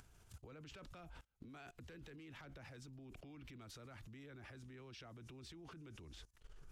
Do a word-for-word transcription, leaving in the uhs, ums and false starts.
ولا باش تبقى ما تنتمي حتى حزب وتقول كما صرحت بي أنا حزبي هو الشعب التونسي وخدمة تونس.